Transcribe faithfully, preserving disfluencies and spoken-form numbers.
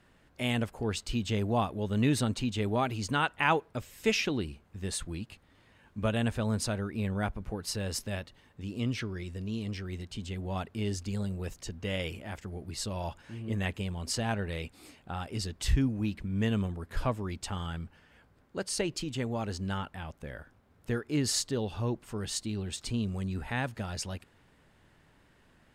and, of course, T J Watt. Well, the news on T J Watt, he's not out officially this week, but N F L insider Ian Rappaport says that the injury, the knee injury that T J Watt is dealing with today after what we saw mm-hmm. in that game on Saturday, uh, is a two-week minimum recovery time. Let's say T J Watt is not out there. There is still hope for a Steelers team when you have guys like